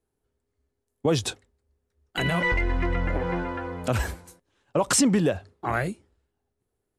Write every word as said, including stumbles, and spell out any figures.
وجد. انا alors قسم بالله. وي